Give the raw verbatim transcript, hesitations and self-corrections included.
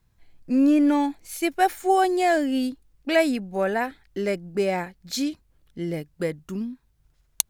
Nyinɔ si ƒe fuwo nye ʋi kple yibɔ la le gbea dzi le gbe ɖum.